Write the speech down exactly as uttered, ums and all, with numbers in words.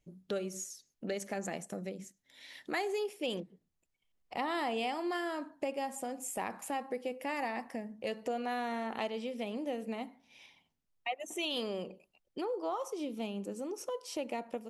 dois, dois casais, talvez. Mas enfim. Ah, e é uma pegação de saco, sabe? Porque, caraca, eu tô na área de vendas, né? Mas assim, não gosto de vendas. Eu não sou de chegar pra